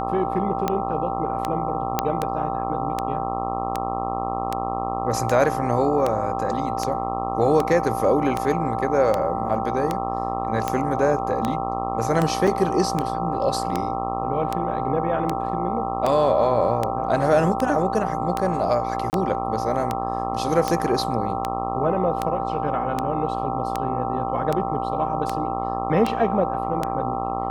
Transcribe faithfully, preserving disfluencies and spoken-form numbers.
في فيلم طير انت دوت من الافلام برضه الجامده بتاعت احمد مكي يعني. بس انت عارف ان هو تقليد صح؟ وهو كاتب في اول الفيلم كده مع البداية ان الفيلم ده تقليد، بس انا مش فاكر اسم الفيلم الاصلي ايه. اللي هو الفيلم اجنبي يعني متاخد منه. اه اه اه انا انا ممكن ممكن أح- ممكن احكيهولك، بس انا مش قادر افتكر اسمه ايه. وانا ما اتفرجتش غير على اللي هو النسخه المصريه ديت وعجبتني بصراحه، بس م- ما هيش اجمد افلام احمد مكي.